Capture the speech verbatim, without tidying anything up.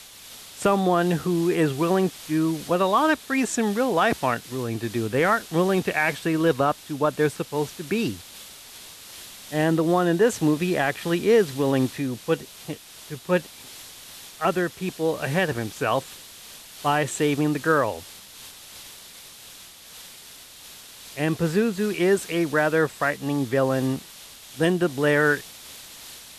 someone who is willing to do what a lot of priests in real life aren't willing to do. They aren't willing to actually live up to what they're supposed to be. And the one in this movie actually is willing to put to put other people ahead of himself by saving the girl. And Pazuzu is a rather frightening villain. Linda Blair